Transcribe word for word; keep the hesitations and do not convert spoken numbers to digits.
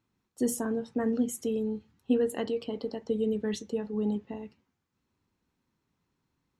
The son of Manly Steen, he was educated at the University of Winnipeg.